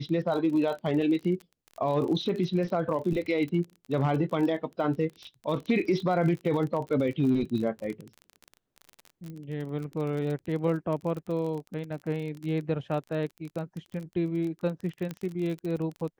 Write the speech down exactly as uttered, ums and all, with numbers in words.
पिछले साल भी गुजरात फाइनल में थी और उससे पिछले साल ट्रॉफी लेके आई थी जब हार्दिक पांड्या कप्तान थे, और फिर इस बार अभी टेबल टॉप पे बैठी हुई है गुजरात टाइटंस। जी बिल्कुल, ये टेबल टॉपर तो कहीं ना कहीं ये दर्शाता है कि कंसिस्टेंटी भी कंसिस्टेंसी भी एक रूप होती